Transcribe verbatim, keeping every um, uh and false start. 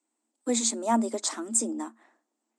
会是什么样的一个场景呢？